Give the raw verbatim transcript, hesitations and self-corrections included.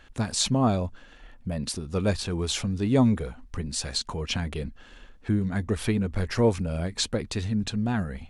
That smile meant that the letter was from the younger Princess Korchagin, whom Agrafena Petrovna expected him to marry.